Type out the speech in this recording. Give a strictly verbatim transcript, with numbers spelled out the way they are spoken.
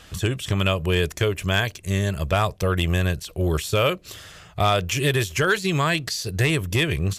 Hoops coming up with Coach Mack in about thirty minutes or so. Uh, it is Jersey Mike's Day of Giving.